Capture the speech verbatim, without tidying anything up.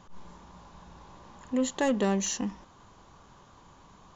листай дальше